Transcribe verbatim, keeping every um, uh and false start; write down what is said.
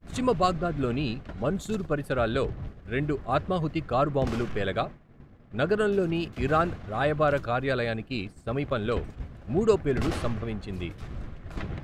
పశ్చిమ బాగ్దాద్లోని మన్సూర్ పరిసరాల్లో రెండు ఆత్మాహుతి కారు బాంబులు పేలగా, నగరంలోని ఇరాన్ రాయబార కార్యాలయానికి సమీపంలో మూడో పేలుడు సంభవించింది.